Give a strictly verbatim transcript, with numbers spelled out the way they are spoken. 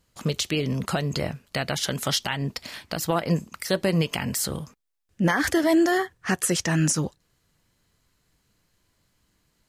mitspielen konnte, der das schon verstand. Das war in Krippe nicht ganz so. Nach der Wende hat sich dann so